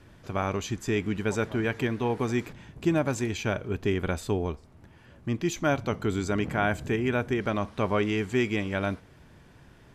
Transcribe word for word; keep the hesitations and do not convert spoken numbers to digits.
A városi cég ügyvezetőjeként dolgozik, kinevezése öt évre szól. Mint ismert, a Közüzemi Kft. Életében a tavalyi év végén jelent